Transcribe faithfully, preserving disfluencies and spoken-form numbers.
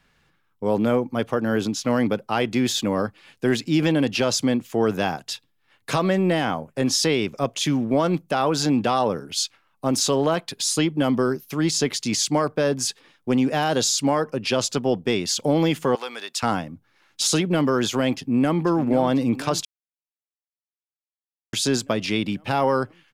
Well, no, my partner isn't snoring, but I do snore. There's even an adjustment for that. Come in now and save up to one thousand dollars on select Sleep Number three sixty smart beds when you add a smart adjustable base, only for a limited time. Sleep Number is ranked number one in customer services by J D Power,